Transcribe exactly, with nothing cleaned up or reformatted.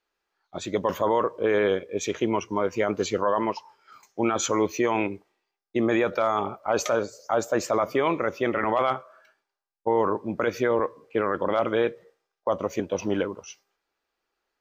Así que, por favor, eh, exigimos, como decía antes, y rogamos una solución inmediata a esta, a esta instalación recién renovada por un precio, quiero recordar, de cuatrocientos mil euros.